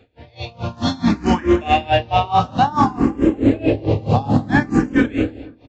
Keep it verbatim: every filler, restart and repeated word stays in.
Point by Bob Bell. Next is going to be